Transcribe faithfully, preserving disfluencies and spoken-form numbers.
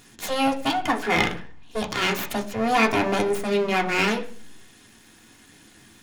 Do you think of her? He asked the three other men sitting nearby.